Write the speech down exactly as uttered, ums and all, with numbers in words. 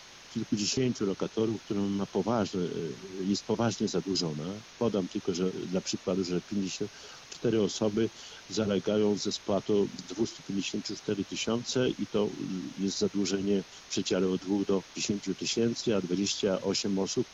kilkudziesięciu lokatorów, którą ma poważne, jest poważnie zadłużona. Podam tylko, że dla przykładu, że pięćdziesiąt cztery osoby zalegają ze spłatą dwieście pięćdziesiąt cztery tysiące i to jest zadłużenie w przedziale od dwóch do dziesięciu tysięcy, a dwadzieścia osiem osób